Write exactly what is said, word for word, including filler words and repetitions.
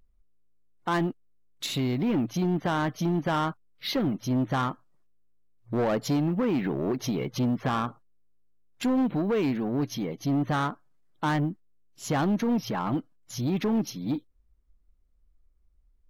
安，齿令金匝金匝胜金匝。我今为汝解金匝，终不为汝解金匝。安，祥中祥，吉中吉。